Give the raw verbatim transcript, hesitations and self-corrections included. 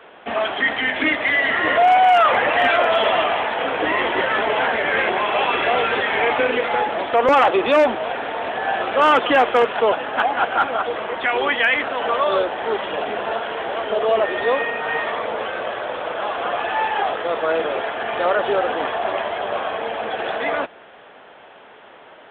¿Tornó a la afición? No, qué tonto. Mucha bulla hizo, ¿no? ¿Tornó a la afición? No, padre, y ahora sí, ahora sí.